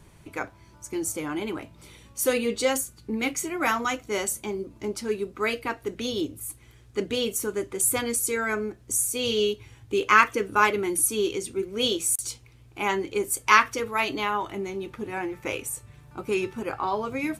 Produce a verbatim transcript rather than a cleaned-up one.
makeup is going to stay on anyway. So you just mix it around like this and until you break up the beads, the beads so that the Senoserum C, the active vitamin C, is released and it's active right now, and then you put it on your face. Okay, you put it all over your